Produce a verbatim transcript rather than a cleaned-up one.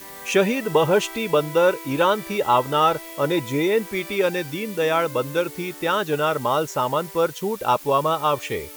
શહીદ બહષ્ટી બંદર ઈરાનથી આવનાર અને જેએનપીટી અને દીનદયાળ બંદરથી ત્યાં જનાર માલ સામાન પર છૂટ આપવામાં આવશે.